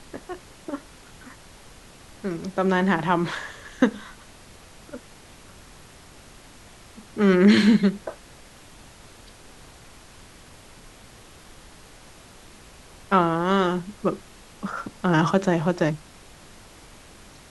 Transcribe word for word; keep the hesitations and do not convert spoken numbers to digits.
อืมตำนานหาทำอืมอ่าแบบอ่าเข้าใจเข้าใจ